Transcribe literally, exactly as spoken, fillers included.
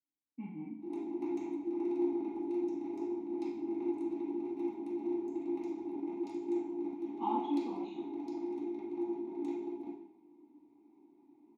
Hı hı. A, çok hoş.